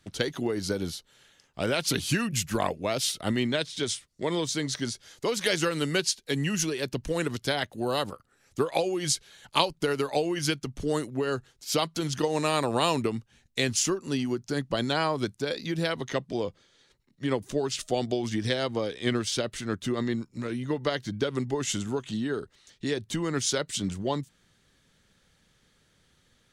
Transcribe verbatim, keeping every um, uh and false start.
takeaways that is uh, that's a huge drought, Wes. I mean, that's just one of those things because those guys are in the midst and usually at the point of attack wherever. They're always out there. They're always at the point where something's going on around them. And certainly you would think by now that, that you'd have a couple of, you know, forced fumbles. You'd have an interception or two. I mean, you go back to Devin Bush's rookie year. He had two interceptions, one